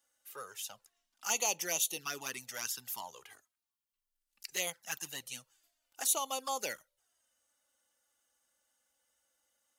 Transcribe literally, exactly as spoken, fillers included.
first, so I got dressed in my wedding dress and followed her. There, at the venue, I saw my mother.